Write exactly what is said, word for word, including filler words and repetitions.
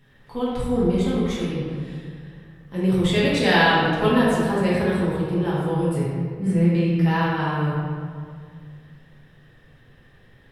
כל תחום, יש לנו קשיים. אני חושבת שהמתכון להצלחה זה איך אנחנו מחליטים לעבור את זה. זה בעיקר